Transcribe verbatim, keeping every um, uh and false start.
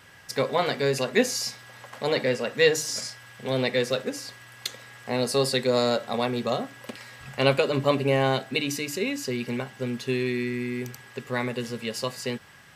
It's got one that goes like this, one that goes like this, and one that goes like this. And it's also got a whammy bar. And I've got them pumping out MIDI C Cs, so you can map them to the parameters of your soft synth.